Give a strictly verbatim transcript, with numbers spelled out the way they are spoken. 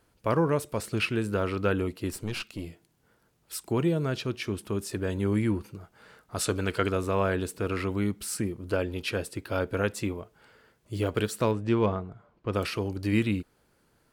Пару раз послышались даже далекие смешки. Вскоре я начал чувствовать себя неуютно, особенно когда залаяли сторожевые псы в дальней части кооператива. Я привстал с дивана, подошел к двери.